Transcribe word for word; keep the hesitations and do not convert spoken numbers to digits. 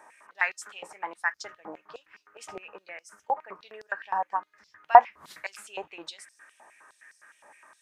Rights थे इसे manufacture करने के, इसलिए इंडिया इसको कंटिन्यू रख रहा था। पर एल सी ए तेजस